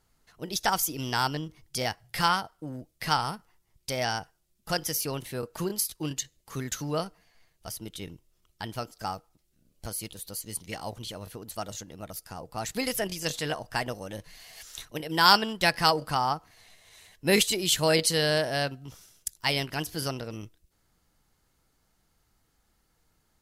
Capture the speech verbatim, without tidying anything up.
Und ich darf Sie im Namen der K U K, der Konzession für Kunst und Kultur, was mit dem anfangs gar passiert ist, das wissen wir auch nicht, aber für uns war das schon immer das K U K. Spielt jetzt an dieser Stelle auch keine Rolle. Und im Namen der K U K möchte ich heute ähm, einen ganz besonderen